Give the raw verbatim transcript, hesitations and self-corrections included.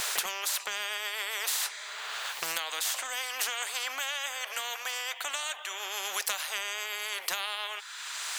to space. Now the stranger he made no make a do with the hay down.